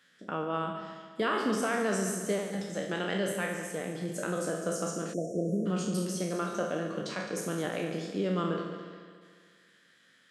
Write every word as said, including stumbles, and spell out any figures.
Aber ja, ich muss sagen, das ist sehr interessant. Ich meine, am Ende des Tages ist es ja eigentlich nichts anderes als das, was man vielleicht immer schon so 'n bisschen gemacht hat, weil in Kontakt ist man ja eigentlich eh immer mit